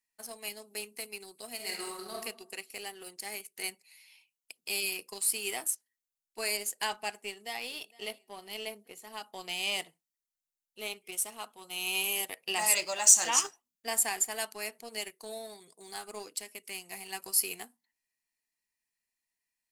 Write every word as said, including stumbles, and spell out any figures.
más o menos veinte minutos en el horno que tú crees que las lonchas estén eh, cocidas, pues a partir de ahí les pones, le empiezas a poner, le empiezas a poner Le la agregó la salsa. salsa. La salsa la puedes poner con una brocha que tengas en la cocina